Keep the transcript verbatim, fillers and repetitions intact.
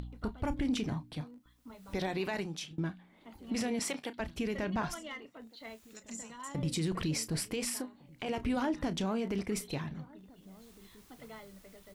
o proprio in ginocchio. Per arrivare in cima bisogna sempre partire dal basso. La presenza di Gesù Cristo stesso è la più alta gioia del cristiano.